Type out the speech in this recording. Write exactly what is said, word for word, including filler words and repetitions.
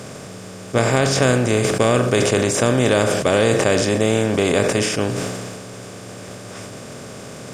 و هر چند یک بار به کلیسا می رفت برای تجدید این بیعتشون.